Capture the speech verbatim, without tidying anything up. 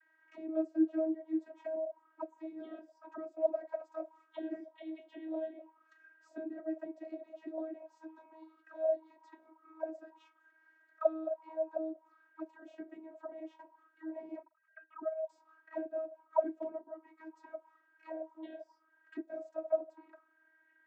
Key message on your YouTube channel. Let's see, yes, address all that kind of stuff. Yes, A D J Lighting. Send everything to A D J Lighting. Send them a uh, YouTube message. Uh, and uh, with your shipping information, your name, address, and uh, my phone number would be good too. And yes, get that stuff out to you.